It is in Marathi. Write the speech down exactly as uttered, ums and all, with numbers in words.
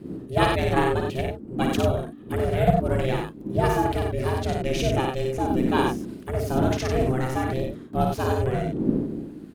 या केंद्रांमध्ये बछौर आणि रेड कोरडिया यासारख्या बिहारच्या देशी जातींचा विकास आणि संरक्षण होण्यासाठी प्रोत्साहन मिळेल.